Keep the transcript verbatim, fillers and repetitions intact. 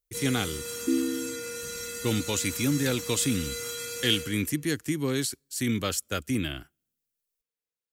Adicional. Composición de Alcosín. El principio activo es simvastatina.